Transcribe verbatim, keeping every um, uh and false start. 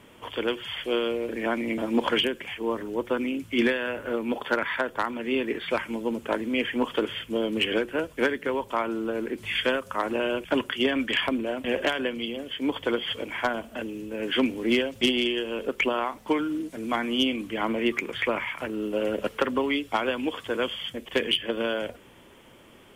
مختلف يعني مخرجات الحوار الوطني إلى مقترحات عملية لإصلاح المنظومة التعليمية في مختلف مجالاتها. لذلك وقع الاتفاق على القيام بحملة إعلامية في مختلف أنحاء الجمهورية لإطلاع كل المعنيين بعملية الإصلاح التربوي على مختلف نتائج هذا